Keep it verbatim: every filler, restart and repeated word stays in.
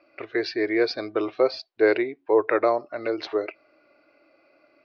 interface areas in Belfast, Derry, Portadown and elsewhere.